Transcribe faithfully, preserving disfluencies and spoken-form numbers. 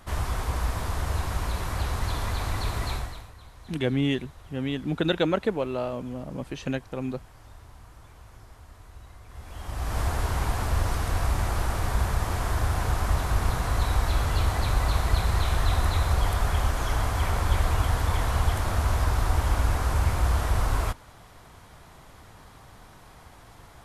جميل جميل. ممكن نركب مركب ولا ما ما فيش هناك الكلام ده؟